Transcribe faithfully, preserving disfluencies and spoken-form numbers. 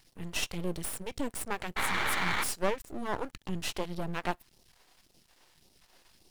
anstelle des Mittagsmagazins um zwölf Uhr und anstelle der Magazine